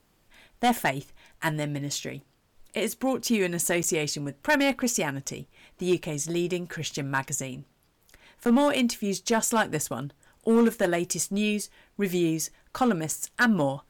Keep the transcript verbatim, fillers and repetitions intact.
their faith and their ministry. It is brought to you in association with Premier Christianity, the U K's leading Christian magazine. For more interviews just like this one, all of the latest news, reviews, columnists and more,